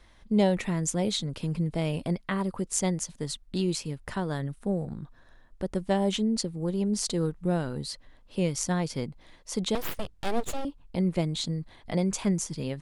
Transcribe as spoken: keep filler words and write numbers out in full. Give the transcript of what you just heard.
No translation can convey an adequate sense of this beauty of colour and form, but the versions of William Stuart Rose, here cited, suggest the energy, invention, and intensity of